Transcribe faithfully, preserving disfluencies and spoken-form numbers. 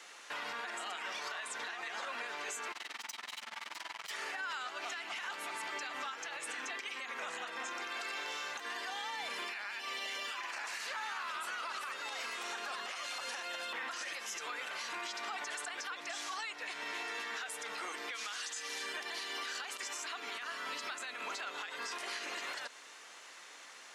Weißt du noch, als kleiner Junge bist du... Ja, und dein herzensguter Vater ist hinter dir hergerannt. Ach, jetzt treu. Nicht heute ist ein Tag der Freude. Hast du gut gemacht. Reiß dich zusammen, ja? Nicht mal seine Mutter weint.